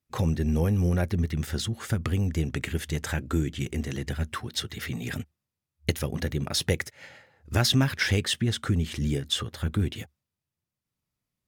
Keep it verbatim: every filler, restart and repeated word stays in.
kommende neun Monate mit dem Versuch verbringen, den Begriff der Tragödie in der Literatur zu definieren. Etwa unter dem Aspekt: Was macht Shakespeares König Lear zur Tragödie?